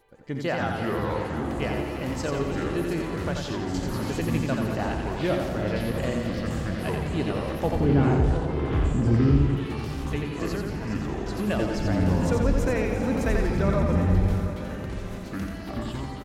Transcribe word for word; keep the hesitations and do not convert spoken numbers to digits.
Yeah. Yeah. And so the, the question is specifically done with that. Yeah. Right. And, and uh, you know, hopefully not. They deserve it. Who knows, right? So let's say let's say we don't open it.